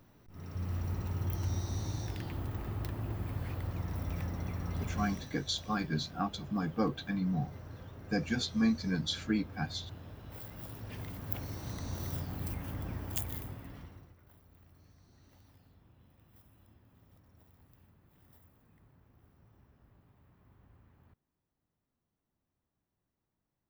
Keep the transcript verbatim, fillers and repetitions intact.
Trying to get spiders out of my boat anymore. They're just maintenance-free pests.